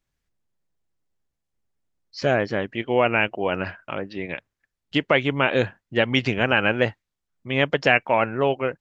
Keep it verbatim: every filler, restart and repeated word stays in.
ใช่ใช่พี่ก็ว่าน่ากลัวนะเอาจริงๆอ่ะคิดไปคิดมาเอออย่ามีถึงขนาดนั้นเลยไม่งั้นประชากรโลก